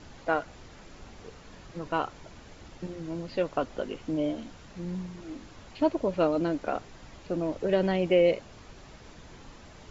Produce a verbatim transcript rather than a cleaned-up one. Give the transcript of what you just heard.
たのが、うん、面白かったですね。うん。さとこさんはなんか、その占いで